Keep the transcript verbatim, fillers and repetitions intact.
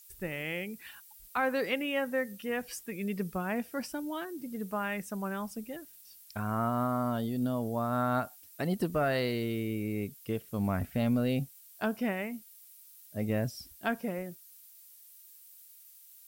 thing. Are there any other gifts that you need to buy for someone? Do you need to buy someone else a gift? Ah, you know what? I need to buy a gift for my family. Okay. I guess. Okay.